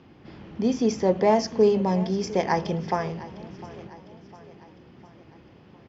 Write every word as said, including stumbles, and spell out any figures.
this is the best Kuih Manggis that I can find